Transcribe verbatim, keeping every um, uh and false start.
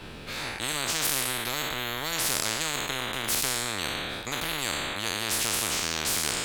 Например, я, я сейчас очень